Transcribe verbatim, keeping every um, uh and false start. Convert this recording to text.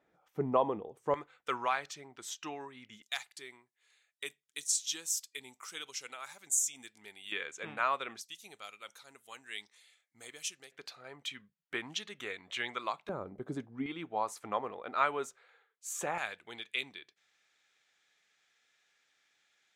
phenomenal. From the writing, the story, the acting, it it's just an incredible show. Now, I haven't seen it in many years, and mm. now that I'm speaking about it, I'm kind of wondering, maybe I should make the time to binge it again during the lockdown, because it really was phenomenal. And I was sad when it ended.